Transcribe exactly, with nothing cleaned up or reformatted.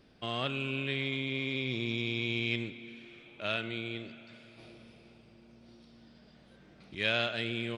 آمين. يا أيها